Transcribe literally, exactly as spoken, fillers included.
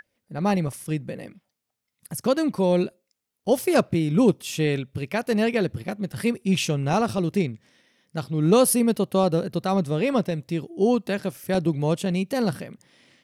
למה אני מפריד ביניהם? אז קודם כל, אופי הפעילות של פריקת אנרגיה לפריקת מתחים היא שונה לחלוטין. אנחנו לא עושים את, אותו, את אותם הדברים, אתם תראו תכף לפי הדוגמאות שאני אתן לכם.